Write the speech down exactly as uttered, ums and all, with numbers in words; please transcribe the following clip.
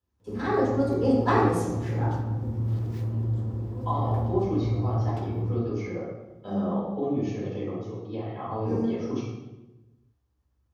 其他的除了酒店以外的形式啊？啊，多数情况下，比如说就是，呃，公寓式的这种酒店，然后有别嗯。墅式